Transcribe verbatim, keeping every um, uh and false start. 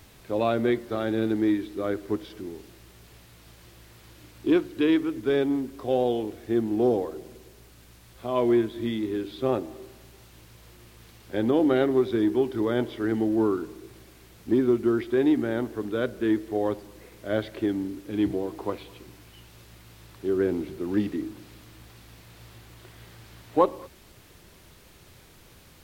till I make thine enemies thy footstool. If David then called him Lord, how is he his son? And no man was able to answer him a word, neither durst any man from that day forth ask him any more questions. Here ends the reading. What